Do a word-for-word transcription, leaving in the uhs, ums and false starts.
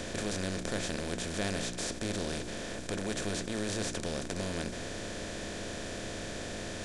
It was an impression which vanished speedily, but which was irresistible at the moment.